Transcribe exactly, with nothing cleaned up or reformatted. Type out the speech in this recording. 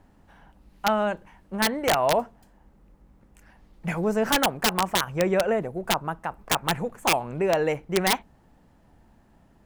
เอองั้นเดี๋ยวเดี๋ยวกูซื้อขนมกลับมาฝากเยอะๆเลยเดี๋ยวกูกลับมากลับกลับมาทุกสองเดือนเลยดีไหม